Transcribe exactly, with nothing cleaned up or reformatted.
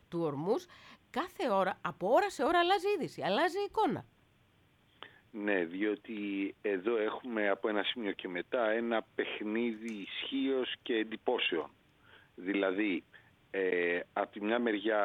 του ορμούς, κάθε ώρα, από ώρα σε ώρα αλλάζει η είδηση, αλλάζει η εικόνα. Ναι, διότι εδώ έχουμε από ένα σημείο και μετά ένα παιχνίδι ισχύως και εντυπώσεων. Δηλαδή, ε, από τη μια μεριά